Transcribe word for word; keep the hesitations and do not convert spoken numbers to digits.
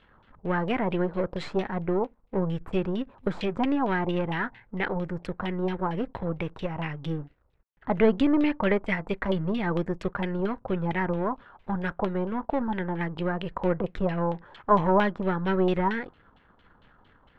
Wagĩrari wa ihoto cia andũ, ũgitĩri, ũcenjania wa rĩera na ũthutũkania wa gĩkundi kĩa rangi. Andũ aingĩ nĩ mekorete hatĩka-inĩ ya gũthutũkanio, kũnyararwo, ona kũmenwo kumana na rangi wa gĩkundi kĩao. Oho wagi wa mawĩra